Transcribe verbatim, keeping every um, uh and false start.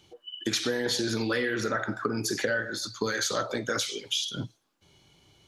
experiences and layers that I can put into characters to play. So I think that's really interesting.